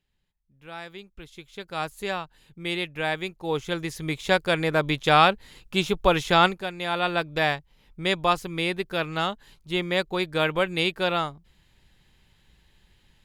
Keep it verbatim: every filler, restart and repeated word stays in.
Driving प्रशिक्षक आसेआ मेरे ड्राइविंग कौशल दी समीक्षा करने दा बिचार किश परेशान करने आह्‌ला लगदा ऐ। में बस्स मेद करनां जे में कोई गड़बड़ नेईं करां।